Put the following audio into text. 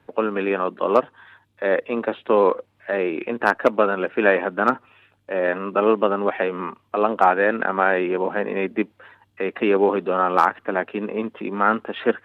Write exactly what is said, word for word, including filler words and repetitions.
boqol milyan oo dollar inkastoo ay intaa ka badan la filay haddana dalal badan waxay ballan qaadeen ama ay yabooheen inay dib ay ka yaboohi doonaan lacagta laakiin intii maanta shirka